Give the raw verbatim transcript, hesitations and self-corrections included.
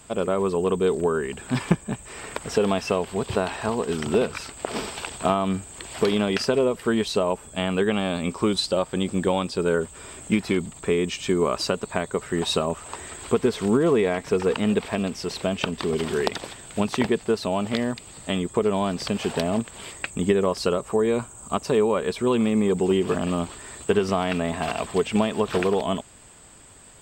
it, I was a little bit worried. I said to myself, what the hell is this? Um, but you know, you set it up for yourself, and they're gonna include stuff, and you can go into their YouTube page to uh, set the pack up for yourself. But this really acts as an independent suspension to a degree. Once you get this on here and you put it on and cinch it down, and you get it all set up for you, I'll tell you what, it's really made me a believer in the, the design they have, which might look a little un